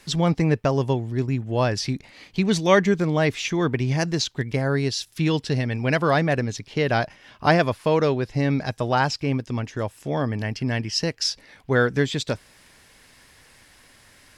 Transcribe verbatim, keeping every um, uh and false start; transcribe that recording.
was one thing that Beliveau really was. He he was larger than life, sure, but he had this gregarious feel to him. And whenever I met him as a kid, I, I have a photo with him at the last game at the Montreal Forum in nineteen ninety-six, where there's just a